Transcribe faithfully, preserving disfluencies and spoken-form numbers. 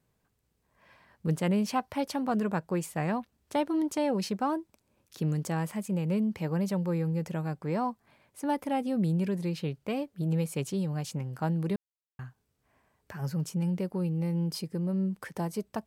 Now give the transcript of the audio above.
문자는 샵 팔천 번으로 받고 있어요. 짧은 문자에 오십 원, 긴 문자와 사진에는 백 원의 정보 이용료 들어가고요. 스마트 라디오 미니로 들으실 때 미니 메시지 이용하시는 건 무료입니다. 방송 진행되고 있는 지금은 그다지 딱